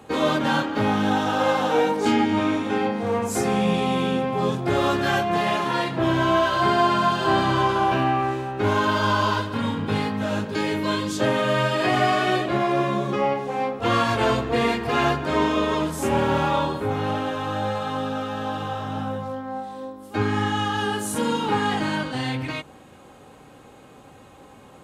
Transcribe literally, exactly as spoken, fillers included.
Dona parte, sim, por toda a terra e mar, a trombeta do Evangelho para o pecador salvar. Faz soar alegre.